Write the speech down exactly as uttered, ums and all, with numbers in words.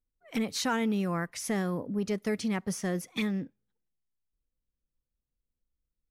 and it's shot in New York. So we did thirteen episodes, and